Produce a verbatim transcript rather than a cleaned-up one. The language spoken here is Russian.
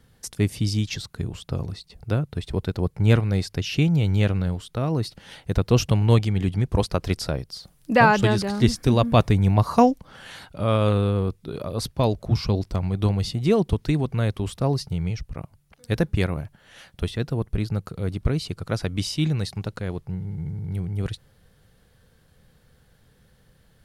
и физическая усталость, да, то есть вот это вот нервное истощение, нервная усталость, это то, что многими людьми просто отрицается. Да, да, что, да. Если ты лопатой не махал, э, спал, кушал там и дома сидел, то ты вот на эту усталость не имеешь права. Это первое. То есть это вот признак депрессии, как раз обессиленность, ну такая вот неврастеничная.